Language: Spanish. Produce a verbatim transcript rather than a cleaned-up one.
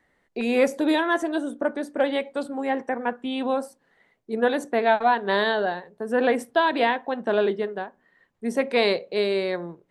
Y estuvieron haciendo sus propios proyectos muy alternativos y no les pegaba nada. Entonces la historia, cuenta la leyenda, dice que eh,